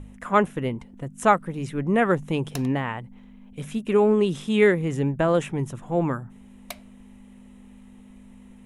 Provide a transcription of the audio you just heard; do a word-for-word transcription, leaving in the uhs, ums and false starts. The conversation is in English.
confident that Socrates would never think him mad if he could only hear his embellishments of Homer.